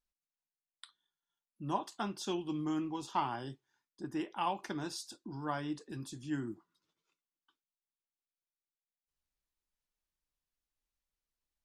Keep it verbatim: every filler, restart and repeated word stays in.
Not until the moon was high did the alchemist ride into view.